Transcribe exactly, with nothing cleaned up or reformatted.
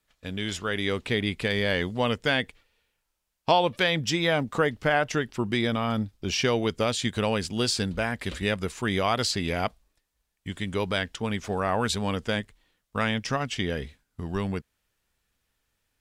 and News Radio K D K A. We want to thank Hall of Fame G M Craig Patrick for being on the show with us. You can always listen back if you have the free Odyssey app. You can go back twenty-four hours. I want to thank Ryan Trottier, who roomed with